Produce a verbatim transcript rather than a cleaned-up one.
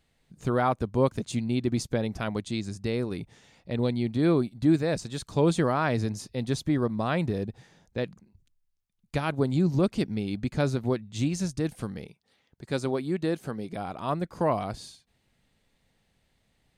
throughout the book that you need to be spending time with Jesus daily. And when you do, do this, so just close your eyes and and just be reminded that, God, when you look at me because of what Jesus did for me, because of what you did for me, God, on the cross,